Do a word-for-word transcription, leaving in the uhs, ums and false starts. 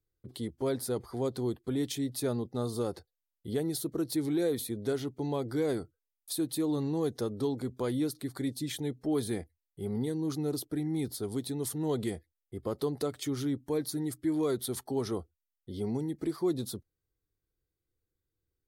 Крепкие пальцы обхватывают плечи и тянут назад. Я не сопротивляюсь и даже помогаю. Все тело ноет от долгой поездки в критичной позе, и мне нужно распрямиться, вытянув ноги, и потом так чужие пальцы не впиваются в кожу. Ему не приходится